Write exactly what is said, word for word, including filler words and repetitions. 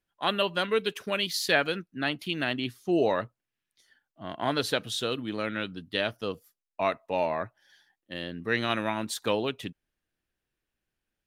On November the twenty-seventh, nineteen ninety-four, uh, on this episode, we learn of the death of Art Barr and bring on Ron Skoler to